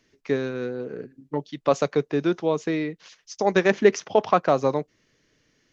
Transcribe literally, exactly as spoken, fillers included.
que les gens qui passent à côté de toi. C'est, ce sont des réflexes propres à Casa. Donc,